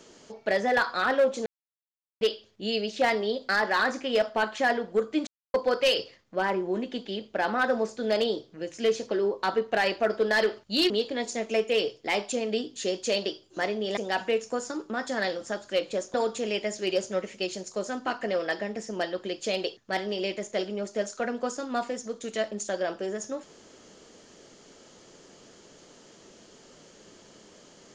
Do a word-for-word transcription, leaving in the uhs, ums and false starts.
ప్రజల ఆలోచన ఈ విషయాన్ని ఆ రాజకీయ పక్షాలు గుర్తించకపోతే వారి ఉనికికి ప్రమాదం వస్తుందని విశ్లేషకులు అభిప్రాయపడుతున్నారు. ఈ మీకు నచ్చినట్లయితే లైక్ చేయండి, షేర్ చేయండి. మరిన్ని అప్డేట్స్ కోసం మా ఛానల్ ను సబ్స్క్రైబ్ చేస్తూ వచ్చే లేటెస్ట్ వీడియోస్ నోటిఫికేషన్స్ కోసం పక్కనే ఉన్న గంట సింబల్ ను క్లిక్ చేయండి. మరిన్ని లేటెస్ట్ తెలుగు న్యూస్ తెలుసుకోవడం కోసం మా ఫేస్బుక్, ట్విట్టర్, ఇన్స్టాగ్రామ్ పేజెస్ ను